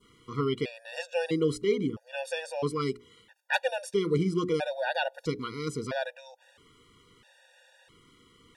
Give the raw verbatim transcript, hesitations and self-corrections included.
a hurricane. And his joint ain't no stadium. You know what I'm saying? So it's like, I can understand where he's looking at it where I got to protect my assets. I got to do